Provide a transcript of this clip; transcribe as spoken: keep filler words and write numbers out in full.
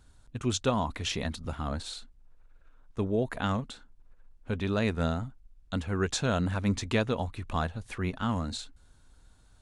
It was dark as she entered the house. The walk out, her delay there, and her return having together occupied her three hours.